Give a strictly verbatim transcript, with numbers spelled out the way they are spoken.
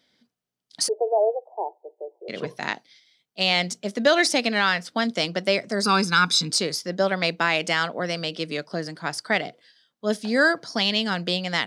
So there's always a cost associated sure. with that. And if the builder's taking it on, it's one thing, but they, there's always an option too. So the builder may buy it down or they may give you a closing cost credit. Well, if you're planning on being in that